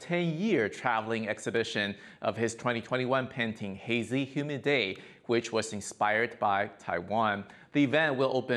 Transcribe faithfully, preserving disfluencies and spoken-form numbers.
ten-year traveling exhibition of his twenty twenty-one painting Hazy Humid Day, which was inspired by Taiwan. The event will open